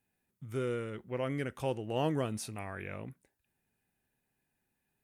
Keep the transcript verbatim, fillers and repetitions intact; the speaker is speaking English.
the what I'm going to call the long run scenario.